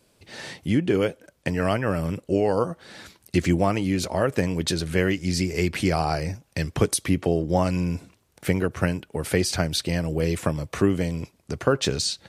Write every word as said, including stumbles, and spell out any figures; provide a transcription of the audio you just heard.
You do it and you're on your own, or if you want to use our thing, which is a very easy A P I and puts people one fingerprint or FaceTime scan away from approving the purchase,